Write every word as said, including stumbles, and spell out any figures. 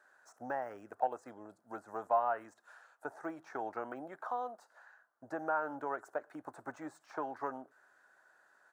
May, the policy was, was revised for three children. I mean, you can't demand or expect people to produce children